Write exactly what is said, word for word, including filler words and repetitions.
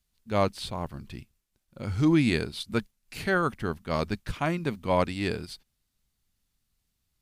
God's sovereignty, uh, who He is, the character of God, the kind of God He is.